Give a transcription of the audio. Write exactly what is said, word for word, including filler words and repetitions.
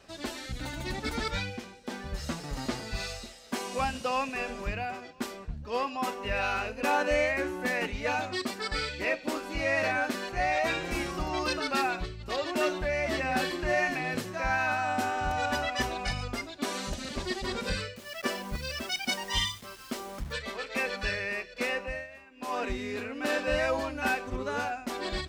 Cuando me muera, cómo te agradecería que pusieras en mi tumba dos botellas de mezcal. Porque sé que de morirme de una cruda